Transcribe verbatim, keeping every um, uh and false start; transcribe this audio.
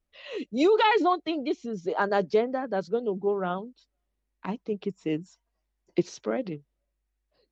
You guys don't think this is an agenda that's going to go around? I think it is. It's spreading.